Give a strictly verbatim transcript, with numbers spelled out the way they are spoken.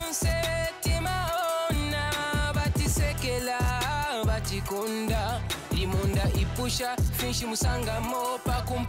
Setimaona batisekela batikunda limunda ipusha finshi musanga mopa